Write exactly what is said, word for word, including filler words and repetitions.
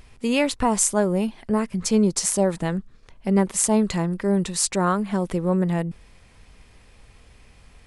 The years passed slowly, and I continued to serve them, and at the same time grew into a strong, healthy womanhood.